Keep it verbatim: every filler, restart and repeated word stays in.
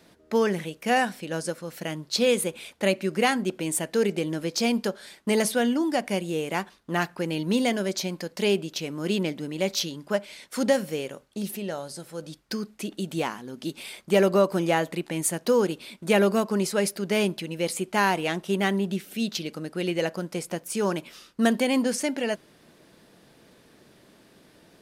Paul Ricoeur, filosofo francese, tra i più grandi pensatori del Novecento, nella sua lunga carriera, nacque nel millenovecentotredici e morì nel duemilacinque, fu davvero il filosofo di tutti i dialoghi. Dialogò con gli altri pensatori, dialogò con i suoi studenti universitari, anche in anni difficili come quelli della contestazione, mantenendo sempre la